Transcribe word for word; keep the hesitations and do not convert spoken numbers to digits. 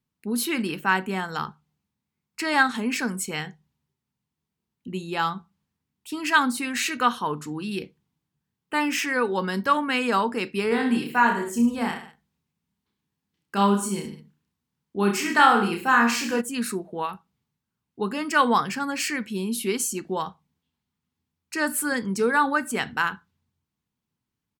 不去理发店了，这样很省钱。李阳，听上去是个好主意，但是我们都没有给别人理发的经验。高进，我知道理发是个技术活，我跟着网上的视频学习过，这次你就让我剪吧。